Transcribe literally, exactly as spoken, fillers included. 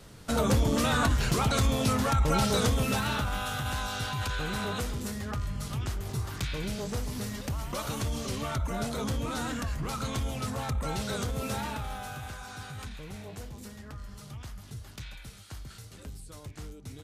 It's all good.